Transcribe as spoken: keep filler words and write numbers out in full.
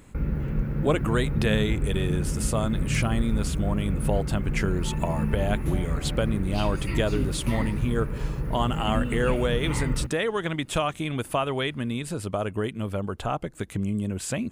What a great day it is. The sun is shining this morning. The fall temperatures are back. We are spending the hour together this morning here on our airwaves. And today we're going to be talking with Father Wade Menezes about a great November topic, the Communion of Saints.